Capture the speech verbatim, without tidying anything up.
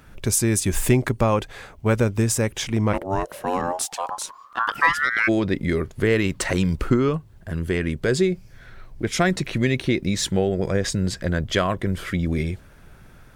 Practices you think about whether this actually might work for your students. Or that you're very time poor and very busy. We're trying to communicate these small lessons in a jargon-free way.